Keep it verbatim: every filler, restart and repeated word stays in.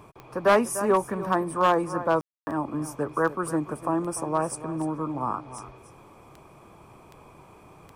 Today's seal contains rays above the mountains that represent the famous Alaskan Northern Lights.